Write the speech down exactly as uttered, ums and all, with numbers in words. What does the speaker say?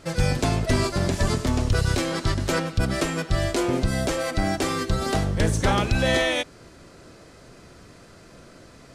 Escalera.